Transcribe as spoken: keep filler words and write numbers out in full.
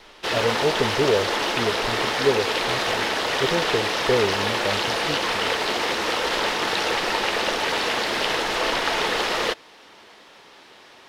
At an open door she attempted Willis talking, with her face buried in a bunch of fruit trees.